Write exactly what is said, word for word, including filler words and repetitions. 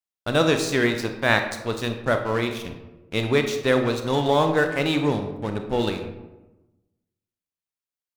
Another series of facts was in preparation, in which there was no longer any room for Napoleon.